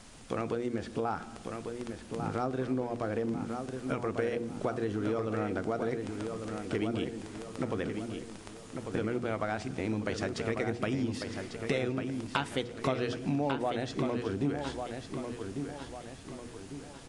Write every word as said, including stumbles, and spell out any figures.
però no podem dir més clar. Nosaltres no apagarem el proper quatre de juliol del noranta-quatre que vingui. No podem. Només ho podem apagar si tenim un paisatge. Crec que aquest país ha fet coses molt bones i molt positives.